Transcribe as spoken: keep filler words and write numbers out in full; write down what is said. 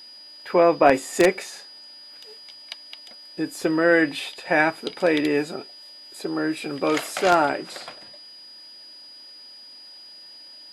twelve by six. It's submerged, half the plate is submerged on both sides.